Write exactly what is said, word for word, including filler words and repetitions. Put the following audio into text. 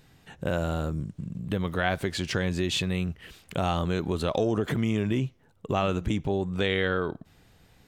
Um, demographics are transitioning. Um, it was an older community. A lot of the people there